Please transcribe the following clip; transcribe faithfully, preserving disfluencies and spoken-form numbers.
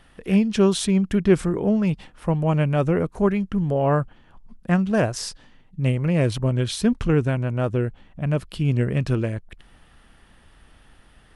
The angels seem to differ only from one another according to more and less, namely, as one is simpler than another and of keener intellect.